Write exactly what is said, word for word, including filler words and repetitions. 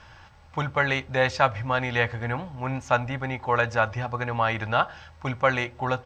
പുൽപ്പള്ളി ദേശാഭിമാനി ലേഖകനും മുൻ സന്ദീപനി കോളേജ് അധ്യാപകനുമായിരുന്ന പുൽപ്പള്ളി കുള